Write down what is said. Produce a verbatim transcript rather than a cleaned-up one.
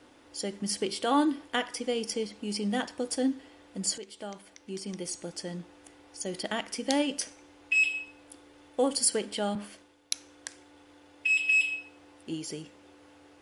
So it can be switched on, activated using that button, and switched off using this button. So to activate or to switch off, easy.